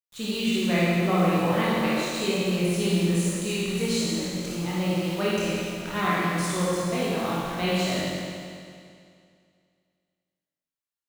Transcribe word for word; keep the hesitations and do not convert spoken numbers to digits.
She usually rode a lorry or hand-coach, cheerfully assuming the subdued position befitting a lady in waiting, apparently restored to favour on probation.